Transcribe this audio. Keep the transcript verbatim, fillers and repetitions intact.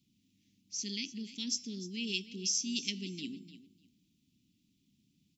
Select the faster way to Sea Avenue.